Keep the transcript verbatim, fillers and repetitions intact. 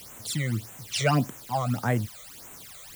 to jump on the idea